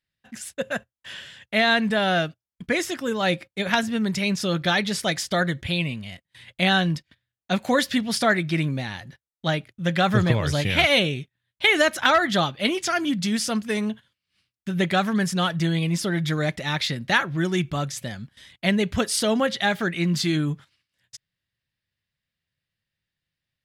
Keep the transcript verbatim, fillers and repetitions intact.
And uh, basically, like, it hasn't been maintained, so a guy just, like, started painting it. And, of course, people started getting mad. Like, the government course, was like, yeah. hey, hey, that's our job. Anytime you do something that the government's not doing any sort of direct action, that really bugs them. And they put so much effort into